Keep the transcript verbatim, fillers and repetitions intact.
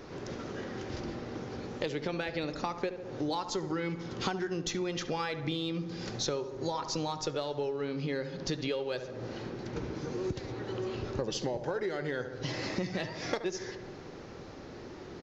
As we come back into the cockpit, lots of room, one hundred two inch wide beam, so lots and lots of elbow room here to deal with. Have a small party on here. This